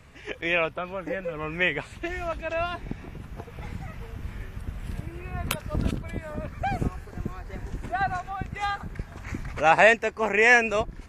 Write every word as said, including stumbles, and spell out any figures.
Mira, lo están cogiendo la hormiga. Sí, va a querer. La gente corriendo.